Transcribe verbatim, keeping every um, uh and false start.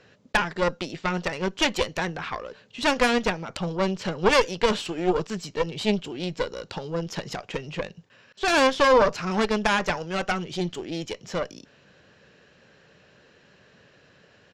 打个比方，讲一个最简单的好了，就像刚刚讲嘛，同温层，我有一个属于我自己的女性主义者的同温层小圈圈。虽然说我常常会跟大家讲，我们要当女性主义检测仪，